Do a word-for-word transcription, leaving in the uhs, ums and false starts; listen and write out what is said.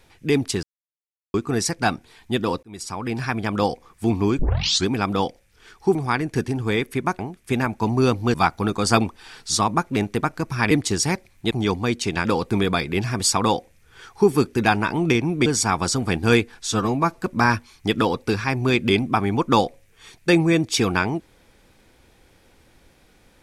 đêm trời núi có nơi rét đậm, nhiệt độ từ mười sáu đến hai mươi lăm độ, vùng núi dưới mười lăm độ. Khu Thanh Hóa đến Thừa Thiên Huế, phía Bắc, phía Nam có mưa, mưa và có nơi có dông. Gió Bắc đến Tây Bắc cấp hai, đêm trời rét, nhiệt nhiều mây, trời nắng, độ từ mười bảy đến hai mươi sáu độ. Khu vực từ Đà Nẵng đến Bình Thuận, mưa rào và dông vài nơi, gió Đông Bắc cấp ba, nhiệt độ từ hai mươi đến ba mươi mốt độ. Tây Nguyên chiều nắng.